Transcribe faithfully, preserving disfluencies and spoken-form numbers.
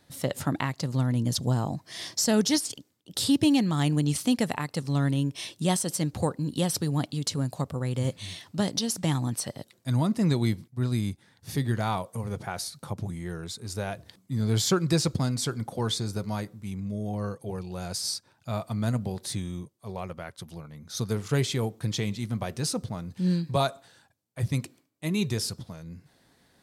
benefit from active learning as well. So just keeping in mind when you think of active learning, yes, it's important. Yes, we want you to incorporate it, but just balance it. And one thing that we've really figured out over the past couple of years is that, you know, there's certain disciplines, certain courses that might be more or less uh, amenable to a lot of active learning. So the ratio can change even by discipline, mm. but I think any discipline